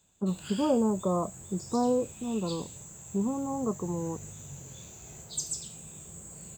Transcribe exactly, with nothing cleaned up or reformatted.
なんかすごいなんか、いっぱいなんだろう、日本の音楽も